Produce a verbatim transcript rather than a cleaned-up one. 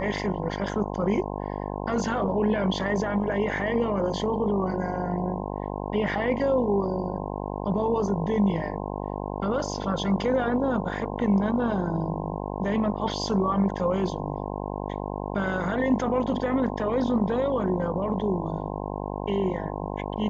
اخر في اخر الطريق ازهق واقول لا مش عايز اعمل اي حاجه ولا شغل ولا اي حاجه وابوظ الدنيا يعني. فبس فعشان كده انا بحب ان انا دايما افصل واعمل توازن. فهل انت برضو بتعمل التوازن ده ولا برضو ايه يعني؟ احكي